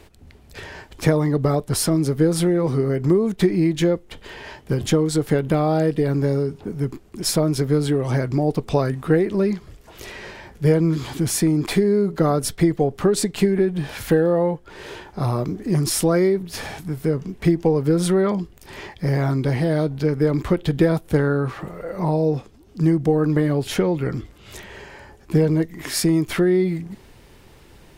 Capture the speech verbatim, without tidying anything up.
telling about the sons of Israel who had moved to Egypt, that Joseph had died, and the, the sons of Israel had multiplied greatly. Then the scene two, God's people persecuted, Pharaoh um, enslaved the, the people of Israel and had uh, them put to death their all newborn male children. Then scene three,